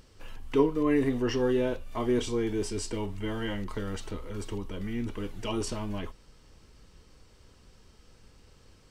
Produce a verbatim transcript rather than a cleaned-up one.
Don't know anything for sure yet. Obviously, this is still very unclear as to, as to what that means, but it does sound like